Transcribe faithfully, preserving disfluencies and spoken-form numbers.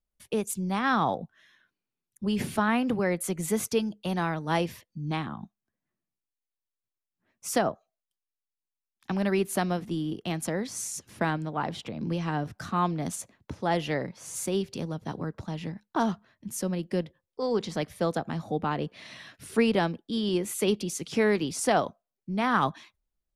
It's now. We find where it's existing in our life now. So I'm going to read some of the answers from the live stream. We have calmness, pleasure, safety. I love that word, pleasure. Oh, and so many good, oh, it just like filled up my whole body. Freedom, ease, safety, security. So now